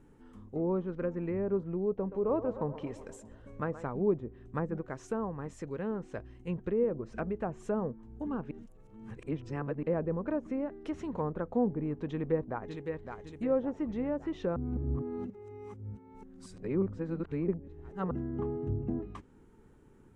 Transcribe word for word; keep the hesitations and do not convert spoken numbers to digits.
Hoje os brasileiros lutam por outras conquistas: mais saúde, mais educação, mais segurança, empregos, habitação, uma vida. É a democracia que se encontra com o grito de liberdade. liberdade, liberdade e hoje esse dia se chama...